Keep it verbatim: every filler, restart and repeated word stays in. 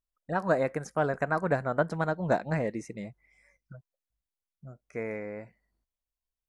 Ya aku nggak yakin spoiler karena aku udah nonton, cuman aku nggak ngeh ya di sini ya. Oke.